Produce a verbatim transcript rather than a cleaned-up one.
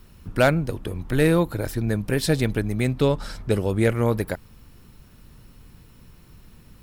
Plan de autoempleo, creación de empresas y emprendimiento del gobierno de Cataluña.